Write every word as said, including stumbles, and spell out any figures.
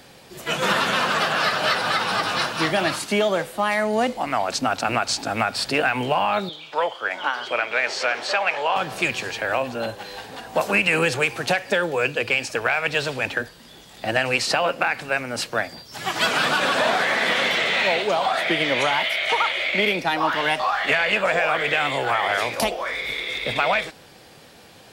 You're gonna steal their firewood? Well, no, it's not. I'm not. I'm not stealing. I'm log brokering. Uh, That's what I'm doing. It's, I'm selling log futures, Harold. Uh, what we do is we protect their wood against the ravages of winter, and then we sell it back to them in the spring. Oh, well, speaking of rats, meeting time, Uncle Red. Yeah, you go ahead. I'll be down in a little while, Harold. Take. If my wife.